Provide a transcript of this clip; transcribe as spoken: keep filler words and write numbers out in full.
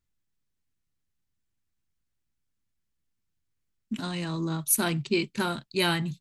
Ay Allah'ım, sanki ta yani